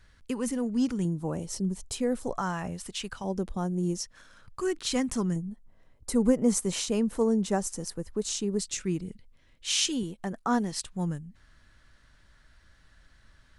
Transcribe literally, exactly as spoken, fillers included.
It was in a wheedling voice and with tearful eyes that she called upon these good gentlemen to witness the shameful injustice with which she was treated, she, an honest woman.